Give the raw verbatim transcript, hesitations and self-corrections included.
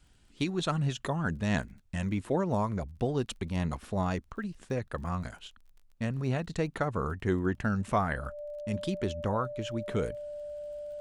He was on his guard then, and before long the bullets began to fly pretty thick among us, and we had to take cover to return fire and keep as dark as we could.